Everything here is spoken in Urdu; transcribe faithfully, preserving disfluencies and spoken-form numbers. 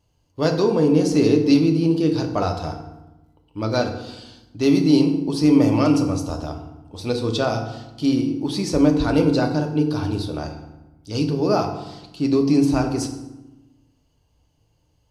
وہ دو مہینے سے دیوی دین کے گھر پڑا تھا، مگر دیوی دین اسے مہمان سمجھتا تھا۔ اس نے سوچا کہ اسی سمے تھانے میں جا کر اپنی کہانی سنائے، یہی تو ہوگا کہ دو تین سال کے